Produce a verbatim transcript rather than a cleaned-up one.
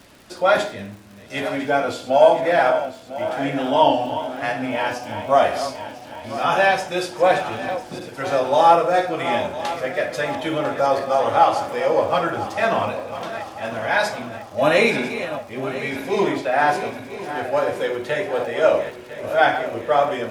Question, if you've got a small gap between the loan and the asking price. Do not ask this question if there's a lot of equity in it. Take that same two hundred thousand dollar house, if they owe one hundred ten on it, and they're asking one eighty, it would be foolish to ask them if, what, if they would take what they owe. In fact, it would probably